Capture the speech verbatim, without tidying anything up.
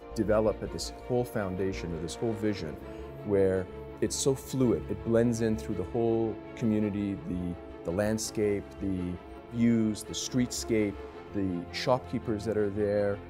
develop at this whole foundation, or this whole vision, where it's so fluid. It blends in through the whole community, the, the landscape, the views, the streetscape, the shopkeepers that are there,